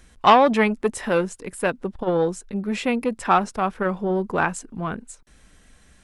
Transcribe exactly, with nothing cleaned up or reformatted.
All drank the toast except the Poles, and Grushenka tossed off her whole glass at once.